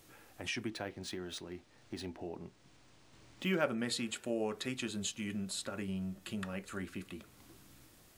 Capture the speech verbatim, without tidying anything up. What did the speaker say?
and should be taken seriously is important. Do you have a message for teachers and students studying Kinglake three fifty?